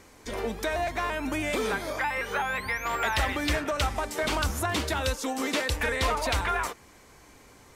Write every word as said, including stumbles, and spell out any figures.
Ustedes caen bien. La calle sabe que no la están viviendo la parte más ancha de su vida estrecha.